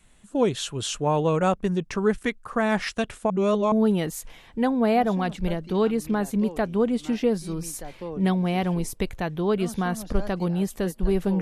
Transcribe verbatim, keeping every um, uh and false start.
voice was swallowed up in the terrific crash that followed. Não eram admiradores, mas imitadores de Jesus. Não eram espectadores, mas protagonistas do Evangelho.